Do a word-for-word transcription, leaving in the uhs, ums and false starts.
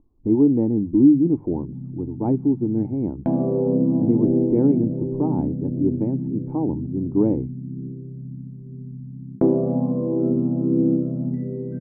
They were men in blue uniforms with rifles in their hands, and they were staring in surprise at the advancing columns in gray.